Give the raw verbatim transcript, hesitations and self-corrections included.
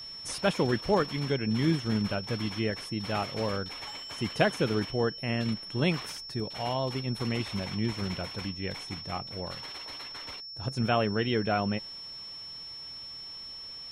special report, you can go to newsroom dot w g x c dot org, see text of the report, and links to all the information at newsroom dot w g x c dot org. The Hudson Valley Radio Dial may...